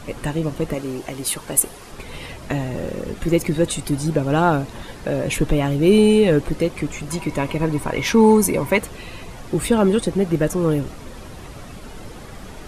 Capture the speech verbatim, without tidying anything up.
t'arrives en fait à les, à les surpasser. Euh, peut-être que toi tu te dis bah voilà euh, je peux pas y arriver, euh, peut-être que tu te dis que t'es incapable de faire les choses, et en fait au fur et à mesure tu vas te mettre des bâtons dans les roues.